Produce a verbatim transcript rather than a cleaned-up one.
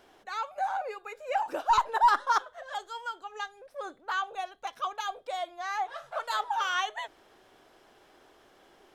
ดำน้ำอยู่ไปเที่ยวกันนะแล้วก็แบบกำลังฝึกดำไงแต่เขาดำเก่งไงเขาดำหายไป